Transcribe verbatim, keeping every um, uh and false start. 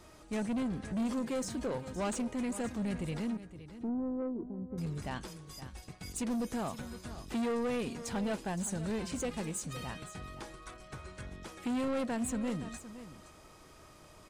여기는 미국의 수도 워싱턴에서 보내드리는 비오에이 방송입니다. 지금부터 비오에이 저녁 방송을 시작하겠습니다. 비오에이 방송은